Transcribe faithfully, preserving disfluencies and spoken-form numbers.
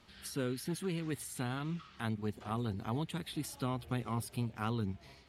So since we're here with Sam and with Alan, I want to actually start by asking Alan